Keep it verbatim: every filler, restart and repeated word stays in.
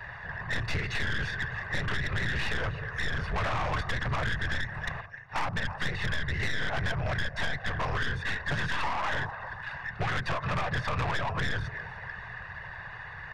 and teachers and great leadership is what I always think about every day. I've been patient every year. I never want to attack the voters because it's hard. We were talking about this on the way over here.